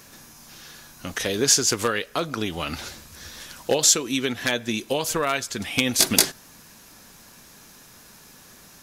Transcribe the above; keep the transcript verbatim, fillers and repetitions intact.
Okay, this is a very ugly one. Also even had the authorized enhancement